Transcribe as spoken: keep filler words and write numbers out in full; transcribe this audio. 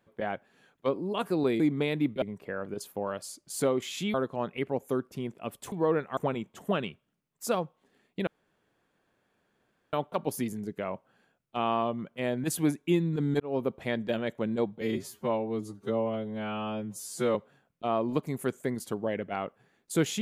that. But luckily, Mandy Bell taking care of this for us. So she article on April thirteenth of wrote an twenty twenty. So, you know, you know, a couple seasons ago. Um, and this was in the middle of the pandemic when no baseball was going on. So uh, looking for things to write about. So she